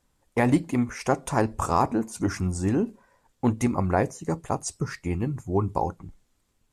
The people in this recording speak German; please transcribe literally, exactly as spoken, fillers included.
Er liegt im Stadtteil Pradl zwischen Sill und den am Leipziger Platz bestehenden Wohnbauten.